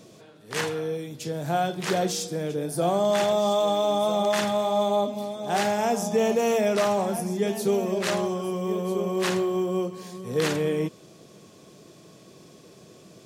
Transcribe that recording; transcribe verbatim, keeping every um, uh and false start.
ای که حق گشت رضام از دل راضی تو، ای